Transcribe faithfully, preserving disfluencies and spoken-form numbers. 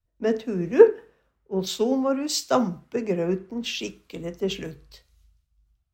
med Turu, og så må du stampe grøten skikkelig til slutt.